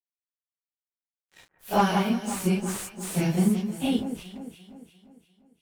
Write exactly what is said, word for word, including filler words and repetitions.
Five, six, seven, eight.